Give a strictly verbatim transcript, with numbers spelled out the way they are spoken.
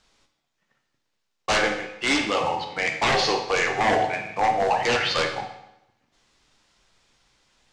Vitamin D levels may also play a role in normal hair cycle.